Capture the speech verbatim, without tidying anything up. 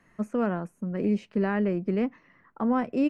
var aslında ilişkilerle ilgili. Ama iyi